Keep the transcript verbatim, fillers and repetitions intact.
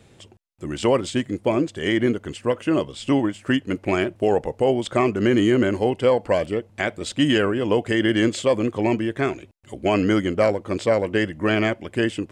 The resort is seeking funds to aid in the construction of a sewage treatment plant for a proposed condominium and hotel project at the ski area located in southern Columbia County. A one million dollars consolidated grant application